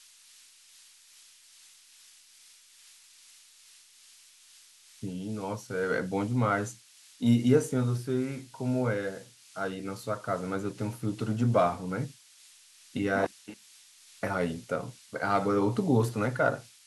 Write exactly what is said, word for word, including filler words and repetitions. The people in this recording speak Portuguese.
Sim, nossa, é, é bom demais. E, e assim, eu não sei como é aí na sua casa, mas eu tenho um filtro de barro, né? E aí, aí então, a água é outro gosto, né, cara?